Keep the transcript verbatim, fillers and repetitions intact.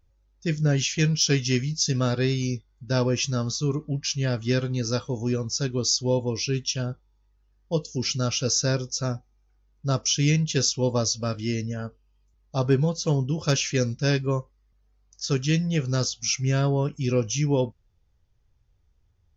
Ty w Najświętszej Dziewicy Maryi dałeś nam wzór ucznia wiernie zachowującego słowo życia. Otwórz nasze serca na przyjęcie słowa zbawienia, aby mocą Ducha Świętego codziennie w nas brzmiało i rodziło